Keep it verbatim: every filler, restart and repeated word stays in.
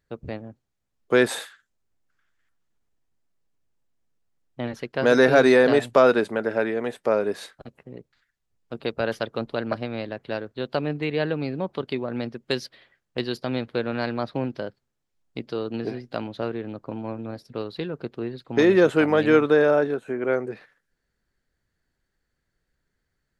qué pena. Pues En ese me caso, ¿qué alejaría de mis opta? padres, me alejaría de mis padres. Ok, ok, para estar con tu alma gemela, claro. Yo también diría lo mismo porque igualmente, pues, ellos también fueron almas juntas y todos Sí, necesitamos abrirnos como nuestro, sí, lo que tú dices, como sí, ya nuestro soy mayor camino. de edad, ya soy grande.